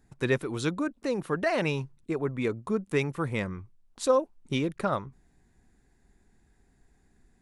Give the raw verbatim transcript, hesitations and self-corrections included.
that if it was a good thing for Danny, it would be a good thing for him. So he had come.